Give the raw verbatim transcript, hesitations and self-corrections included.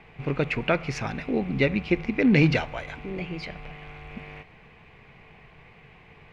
का छोटा किसान है वो जैविक खेती पे नहीं जा पाया नहीं जा पाया